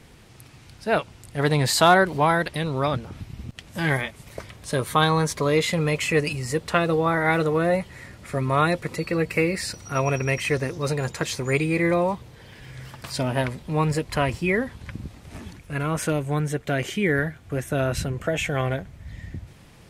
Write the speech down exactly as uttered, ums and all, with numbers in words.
So, everything is soldered, wired, and run. Alright, so final installation, make sure that you zip tie the wire out of the way. For my particular case, I wanted to make sure that it wasn't going to touch the radiator at all. So I have one zip tie here, and I also have one zip tie here with uh, some pressure on it